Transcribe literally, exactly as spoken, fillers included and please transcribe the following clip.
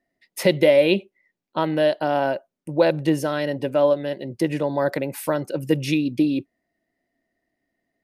today on the uh, web design and development and digital marketing front of the G D